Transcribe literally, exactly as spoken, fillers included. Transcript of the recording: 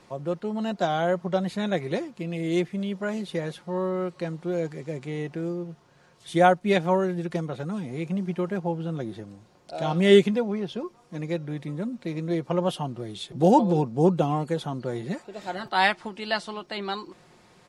শব্দটো মানে তাৰ ফুটা নিচিনাই লাগিলে, কিন্তু এইখিনিৰ পৰাই চি আই এছ এফৰ কেম্পটো এইটো চি আৰ পি এফৰ যিটো কেম্প আছে ন, এইখিনিৰ ভিতৰতে হ'ব যেন লাগিছে মোৰ। আমি এইখিনিতে বহি আছো এনেকে দুই তিনিজন, কিন্তু এইফালৰ পৰা চাউণ্ডটো আহিছে বহুত বহুত বহুত ডাঙৰকে চাউণ্ডটো আহিছে। সাধাৰণ টায়াৰ ফুটিলে আচলতে ইমান